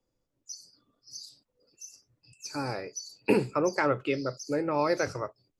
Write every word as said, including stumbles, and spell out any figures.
ใช่ เขาต้องการแบบเกมแบบน้อยๆแต่แบบ